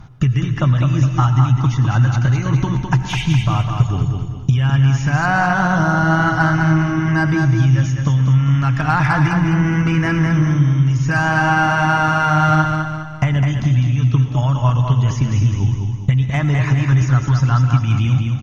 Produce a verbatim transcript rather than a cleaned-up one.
कि दिल का मरीज आदमी कुछ लालच करे और तुम अच्छी बात कहो। या निसाअन नबी लस्तुन्ना कअहदिन मिनन निसा, ए नबी की बीवियों तुम और औरतों जैसी नहीं हो, यानी ए मेरे हबीब अलैहिस्सलाम की बीवियों